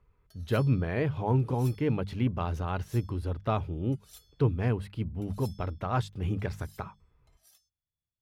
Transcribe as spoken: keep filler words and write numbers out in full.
جب میں Hong Kong کے مچھلی بازار سے گزرتا ہوں تو میں اس کی بو کو برداشت نہیں کر سکتا۔